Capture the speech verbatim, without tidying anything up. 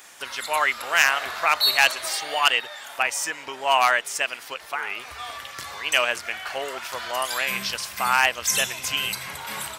of Jabari Brown, who promptly has it swatted by Sim Bhullar at seven foot three. Marino has been cold from long range, just five of seventeen.